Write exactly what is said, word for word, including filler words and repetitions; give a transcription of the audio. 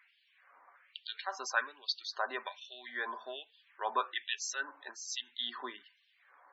The class assignment was to study about Ho Yuen Ho, Robert Ibbetson, and Sim Yi Hui.